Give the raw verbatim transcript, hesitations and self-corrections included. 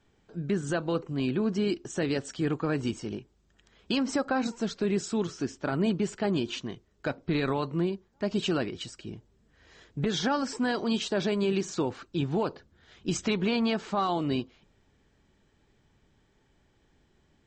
Беззаботные люди — советские руководители. Им все кажется, что ресурсы страны бесконечны, как природные, так и человеческие. Безжалостное уничтожение лесов и вод, истребление фауны